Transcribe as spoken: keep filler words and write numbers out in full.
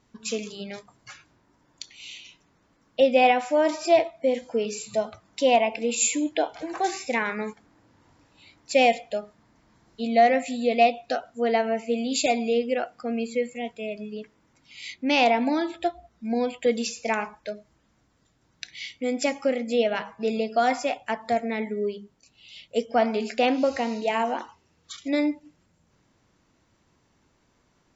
uccellino. Ed era forse per questo che era cresciuto un po' strano. Certo, il loro figlioletto volava felice e allegro come i suoi fratelli, ma era molto, molto distratto. Non si accorgeva delle cose attorno a lui e quando il tempo cambiava non